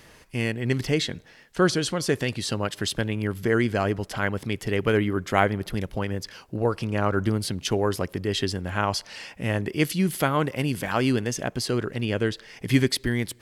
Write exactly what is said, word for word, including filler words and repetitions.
and an invitation. First, I just want to say thank you so much for spending your very valuable time with me today, whether you were driving between appointments, working out, or doing some chores like the dishes in the house. And if you found any value in this episode or any others, if you've experienced